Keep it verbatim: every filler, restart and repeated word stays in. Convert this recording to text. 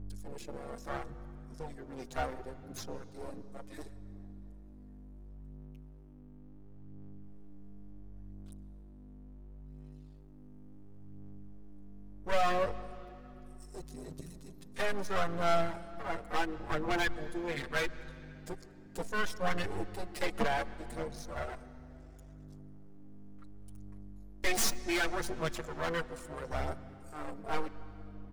to finish a marathon. I thought you were really tired and sore at the end, but well, it, it, it depends on, uh, on on when I've been doing it, right? The, the first one, it, it did take that because uh, basically I wasn't much of a runner before that. Um, I would